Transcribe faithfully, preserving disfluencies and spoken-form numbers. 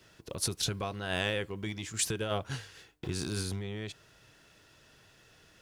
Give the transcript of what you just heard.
A co třeba ne, jakoby když už teda zmiňuješ